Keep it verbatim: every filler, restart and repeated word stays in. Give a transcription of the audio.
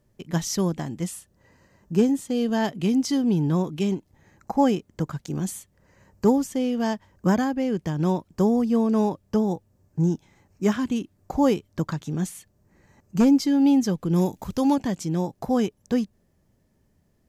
合唱団です。原声は原住民の原、声と書きます。童声はわらべ歌の童謡の童にやはり声と書きます。原住民族の子供たちの声と言って